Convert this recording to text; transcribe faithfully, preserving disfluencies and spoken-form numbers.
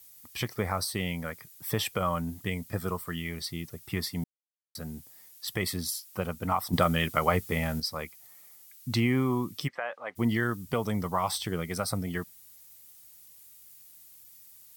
particularly how seeing like Fishbone being pivotal for you to see like P O C and spaces that have been often dominated by white bands. Like, do you keep that, like when you're building the roster, like, is that something you're